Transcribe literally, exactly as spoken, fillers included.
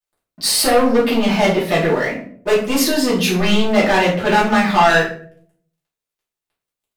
so looking ahead to February. Like, this was a dream that God had put on my heart